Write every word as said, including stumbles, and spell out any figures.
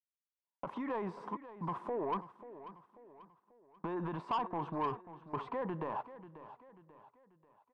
A few days before, the, the disciples were, were scared to death.